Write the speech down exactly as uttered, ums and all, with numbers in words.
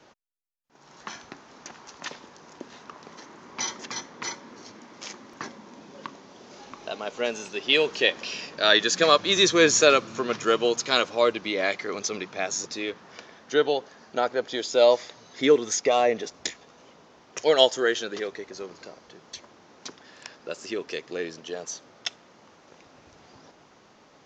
That, my friends, is the heel kick. Uh, you just come up, easiest way to set up from a dribble. It's kind of hard to be accurate when somebody passes it to you. Dribble, knock it up to yourself, heel to the sky, and just, or an alteration of the heel kick is over the top too. That's the heel kick, ladies and gents.